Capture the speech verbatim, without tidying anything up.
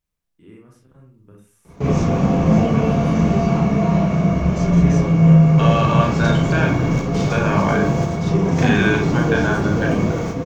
ايه مثلا، بس آه، مش فاكر اسمها ايه. اه اه ده أنا شفتها، شفتها وعرفت. آه، سمعت أنا هذا الفيلم.